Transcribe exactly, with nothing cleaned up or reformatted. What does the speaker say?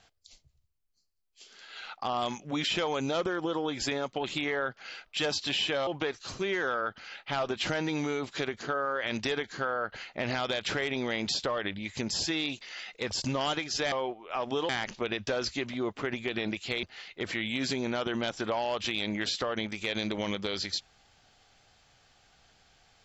Um, we show another little example here just to show a little bit clearer how the trending move could occur and did occur and how that trading range started. You can see it's not exactly a little back, but it does give you a pretty good indication if you're using another methodology and you're starting to get into one of those extremes.